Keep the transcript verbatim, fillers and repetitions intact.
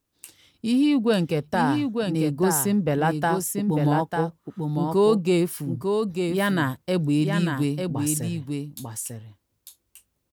Ihe igwe nke taa na-egosi mbelata okpomọkụ nke oge efu yana egbe eluigwe gbasịrị.